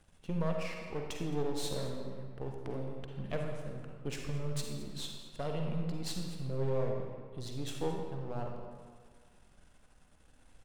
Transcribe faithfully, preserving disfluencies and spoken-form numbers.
Too much or too little ceremony, both blamed, and everything which promotes ease, without an indecent familiarity, is useful and laudable.